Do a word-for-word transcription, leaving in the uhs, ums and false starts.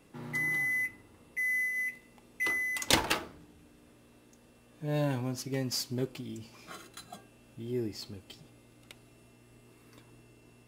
Ah, once again, smoky. Really smoky.